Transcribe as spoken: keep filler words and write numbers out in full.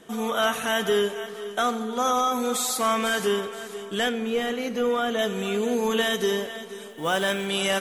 أحد الله الصمد لم يلد ولم يولد ولم يكن